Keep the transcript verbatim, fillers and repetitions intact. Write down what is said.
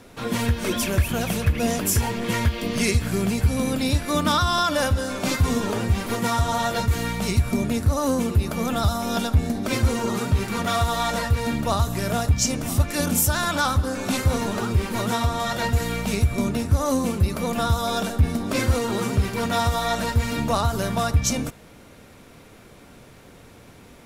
ይትረፍረፍበት ይሁን ይሁን ይሁን ዓለም ይሁን ይሁን ዓለም ይሁን ይሁን ይሁን ዓለም ይሁን ይሁን ዓለም በአገራችን ፍቅር ሰላም ይሁን ይሁን ዓለም ይሁን ይሁን ይሁን ዓለም ይሁን ይሁን ዓለም በዓለማችን